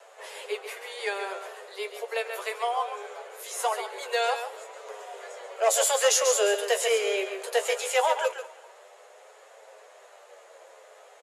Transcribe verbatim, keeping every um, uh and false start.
Et puis euh, les problèmes vraiment visant les mineurs. Alors ce sont des choses tout à fait, tout à fait différentes.